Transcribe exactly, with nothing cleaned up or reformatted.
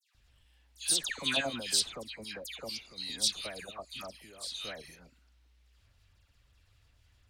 This commandment is something that comes from the inside out, not the outside in.